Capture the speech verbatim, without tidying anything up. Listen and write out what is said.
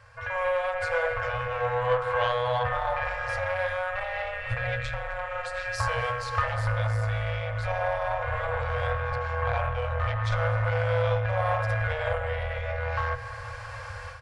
Protect the Lord from all silly creatures, since Christmas seems all ruined, and the picture will not vary.